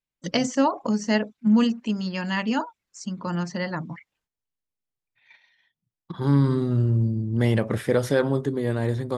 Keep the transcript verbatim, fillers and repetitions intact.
Eso o ser multimillonario sin conocer el amor. Mm, mira, prefiero ser multimillonario sin